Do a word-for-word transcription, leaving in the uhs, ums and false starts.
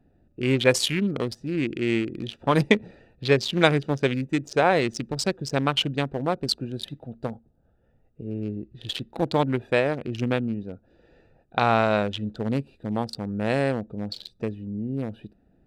Et j'assume aussi et je prends les j'assume la responsabilité de ça et c'est pour ça que ça marche bien pour moi parce que je suis content et je suis content de le faire et je m'amuse. Ah, j'ai une tournée qui commence en mai, on commence aux États-Unis, ensuite